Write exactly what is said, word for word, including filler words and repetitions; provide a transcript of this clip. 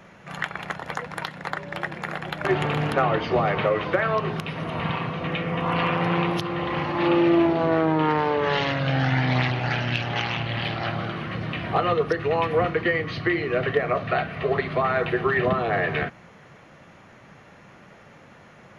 Power slide goes down. Another big long run to gain speed, and again up that forty-five degree line.